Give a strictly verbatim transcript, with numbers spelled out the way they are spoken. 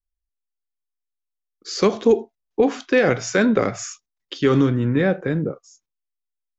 Sorto ofte elsendas, kion oni ne atendas.